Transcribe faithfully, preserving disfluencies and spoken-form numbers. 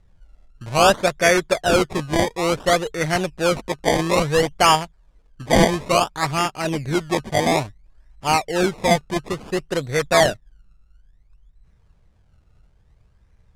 भ सकैत अछि जे ओ सब एहन पोस्ट कयने होयताह जाहिसँ अहाँ अनभिज्ञ छलहुँ आ ओहिसँ किछु सूत्र भेटय।